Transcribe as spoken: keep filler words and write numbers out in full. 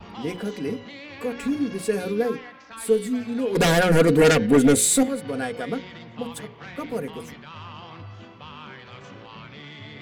लेखकले कठिन विषयहरूलाई सजिलो उदाहरणहरूद्वारा बुझ्न सहज बनाएकामा म छक्क परेको छु।